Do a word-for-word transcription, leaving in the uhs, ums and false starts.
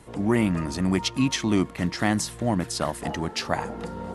Rings in which each loop can transform itself into a trap.